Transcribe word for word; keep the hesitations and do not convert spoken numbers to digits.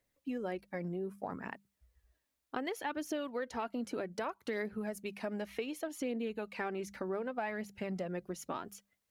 If you like our new format. On this episode, we're talking to a doctor who has become the face of San Diego County's coronavirus pandemic response.